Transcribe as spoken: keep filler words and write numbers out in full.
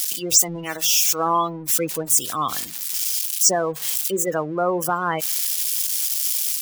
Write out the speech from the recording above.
you're sending out a strong frequency on. So is it a low vibe?